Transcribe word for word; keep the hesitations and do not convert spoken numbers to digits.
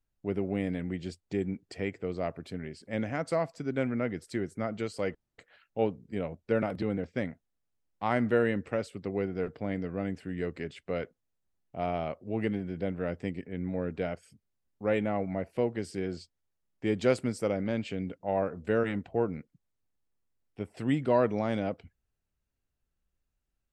with a win, and we just didn't take those opportunities. And hats off to the Denver Nuggets too. It's not just like, oh, you know, they're not doing their thing. I'm very impressed with the way that they're playing. They're running through Jokic, but uh, we'll get into Denver, I think, in more depth. Right now, my focus is the adjustments that I mentioned are very important. The three guard lineup